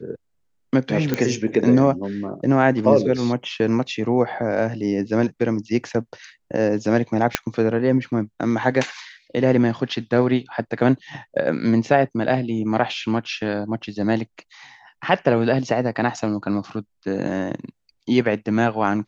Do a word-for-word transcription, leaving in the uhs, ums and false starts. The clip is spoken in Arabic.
ما ما افتكرش بتحسش بكده ان هو يعني هم ان هو عادي بالنسبه له، خالص. الماتش الماتش يروح، آه، اهلي الزمالك بيراميدز يكسب، آه، الزمالك ما يلعبش كونفدراليه، مش مهم، اهم حاجه الاهلي ما ياخدش الدوري حتى كمان. آه، من ساعه ما الاهلي ما راحش ماتش آه، ماتش الزمالك، حتى لو الاهلي ساعتها كان احسن وكان المفروض آه، يبعد دماغه عن